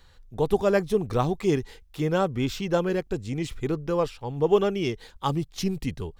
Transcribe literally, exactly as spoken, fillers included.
গতকাল একজন গ্রাহকের কেনা বেশি দামের একটা জিনিস ফেরত দেওয়ার সম্ভাবনা নিয়ে আমি চিন্তিত।